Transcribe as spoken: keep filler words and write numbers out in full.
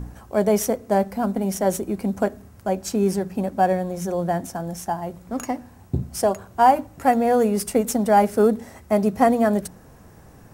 Or they sit, the company says that you can put like cheese or peanut butter in these little vents on the side. Okay. So I primarily use treats and dry food, and depending on the